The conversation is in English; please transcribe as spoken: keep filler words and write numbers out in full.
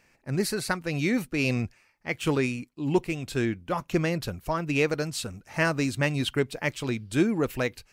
And this is something you've been actually looking to document and find the evidence and how these manuscripts actually do reflect